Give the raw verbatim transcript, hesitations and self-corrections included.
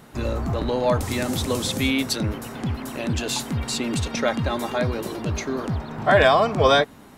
The, the low R P Ms, low speeds, and and just seems to track down the highway a little bit truer. All right, Alan. Well, that